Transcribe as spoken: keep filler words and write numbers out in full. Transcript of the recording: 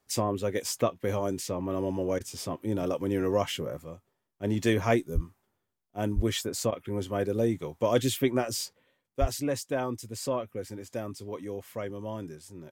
times I get stuck behind someone, I'm on my way to something, you know, like when you're in a rush or whatever, and you do hate them and wish that cycling was made illegal. But I just think that's that's less down to the cyclist and it's down to what your frame of mind is, isn't it?